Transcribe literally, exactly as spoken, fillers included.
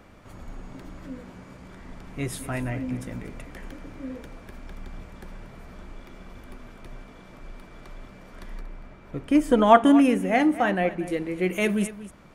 is finitely generated. Okay, so not only is M finitely generated, every